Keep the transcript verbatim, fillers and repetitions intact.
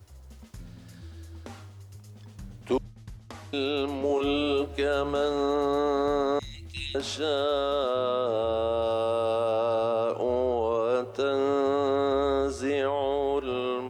الملك من تشاء وتنزع الملك